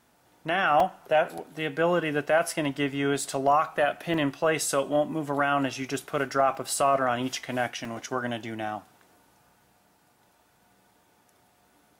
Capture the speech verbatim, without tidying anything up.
Now, that the ability that that's going to give you is to lock that pin in place so it won't move around as you just put a drop of solder on each connection, which we're going to do now.